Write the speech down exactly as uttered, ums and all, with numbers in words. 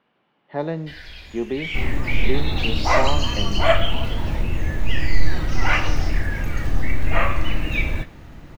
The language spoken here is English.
Helen Gilbey lived in Farm and